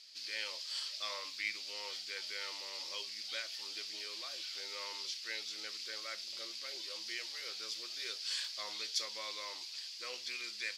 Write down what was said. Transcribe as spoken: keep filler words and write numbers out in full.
damn, um, be the ones that damn um, hold you back from living your life and um, experiencing everything life is gonna bring you. I'm being real. That's what it is. Um, they talk about um, don't do this, that